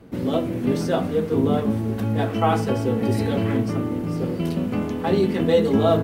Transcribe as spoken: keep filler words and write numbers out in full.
Love yourself. You have to love that process of discovering something. So how do you convey the love?